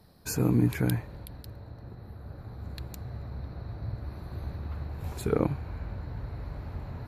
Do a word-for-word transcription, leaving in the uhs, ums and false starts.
So let me try. So